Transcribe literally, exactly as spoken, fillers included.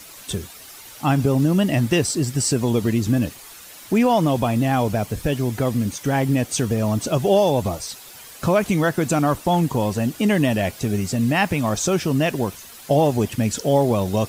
to. I'm Bill Newman, and this is the Civil Liberties Minute. We all know by now about the federal government's dragnet surveillance of all of us, collecting records on our phone calls and internet activities and mapping our social networks, all of which makes Orwell look